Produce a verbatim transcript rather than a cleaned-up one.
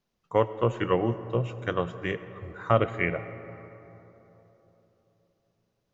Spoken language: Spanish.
cortos y robustos que los de Anjar Gira.